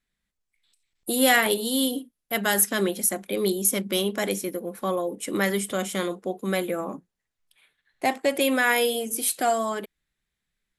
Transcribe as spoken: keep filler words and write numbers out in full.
E aí, é basicamente essa premissa, é bem parecida com Fallout, mas eu estou achando um pouco melhor. Até porque tem mais história.